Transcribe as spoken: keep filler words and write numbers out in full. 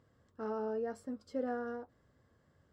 Já jsem včera